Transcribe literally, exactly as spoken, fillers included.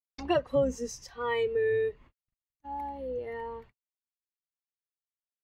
I'm gonna close this timer. Uh, yeah.